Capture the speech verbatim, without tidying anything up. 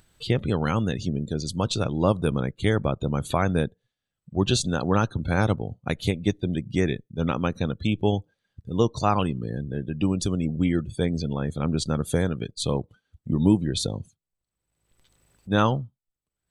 can't be around that human because as much as I love them and I care about them, I find that we're just not, we're not compatible. I can't get them to get it. They're not my kind of people. They're a little cloudy, man. They're, they're doing too many weird things in life, and I'm just not a fan of it. So you remove yourself. Now,